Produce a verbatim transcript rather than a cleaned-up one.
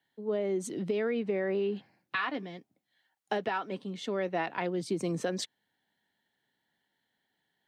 was very, very adamant about making sure that I was using sunscreen.